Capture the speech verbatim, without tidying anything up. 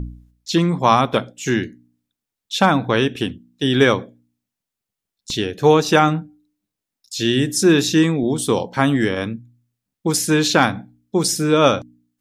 精华短句忏悔品第六，解脱相，即自心无所攀缘，不思善，不思恶，